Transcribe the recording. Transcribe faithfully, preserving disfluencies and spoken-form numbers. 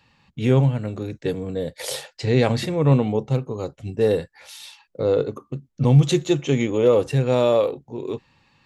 이용하는 거기 때문에 제 양심으로는 못할 것 같은데 어, 너무 직접적이고요. 제가 그